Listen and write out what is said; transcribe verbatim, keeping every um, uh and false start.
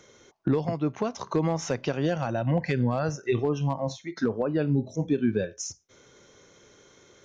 Laurent Depoitre commence sa carrière à la Montcainoise et rejoint ensuite le Royal Moucron Péruwelz.